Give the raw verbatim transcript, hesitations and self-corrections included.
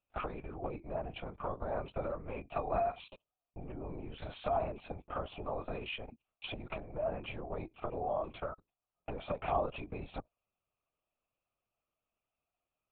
created weight management programs that are made to last. Noom uses science and personalization so you can manage your weight for the long term. Their psychology-based